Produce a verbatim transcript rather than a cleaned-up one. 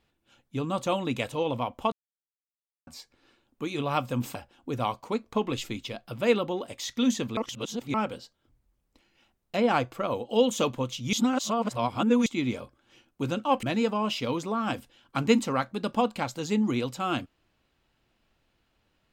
You'll not only get all of our podcasts, but you'll have them for, with our quick publish feature available exclusively for subscribers. A I Pro also puts users on our Hanui Studio with an option many of our shows live and interact with the podcasters in real time.